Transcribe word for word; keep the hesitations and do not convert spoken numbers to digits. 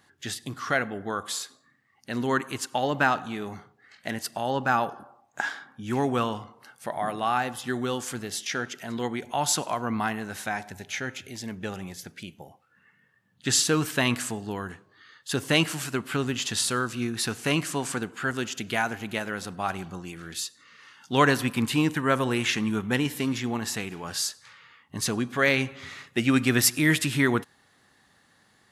just incredible works. And Lord, it's all about you, and it's all about your will for our lives, your will for this church. And Lord, we also are reminded of the fact that the church isn't a building, it's the people. Just so thankful, Lord. So thankful for the privilege to serve you. So thankful for the privilege to gather together as a body of believers. Lord, as we continue through Revelation, you have many things you want to say to us. And so we pray that you would give us ears to hear what